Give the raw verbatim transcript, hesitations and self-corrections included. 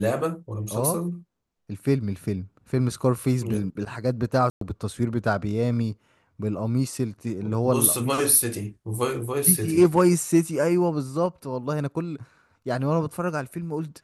لعبة ولا اه، مسلسل؟ الفيلم الفيلم فيلم سكارفيس بال- بالحاجات بتاعته، بالتصوير بتاع ميامي، بالقميص الت- اللي هو بص، القميص. فايس سيتي، في- فايس جي تي ايه سيتي. فايس سيتي، ايوه بالظبط. والله انا كل، يعني وانا بتفرج على الفيلم قلت